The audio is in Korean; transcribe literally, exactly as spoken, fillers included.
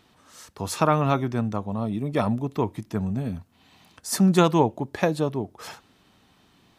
더 사랑을 하게 된다거나 이런 게 아무것도 없기 때문에 승자도 없고 패자도 없고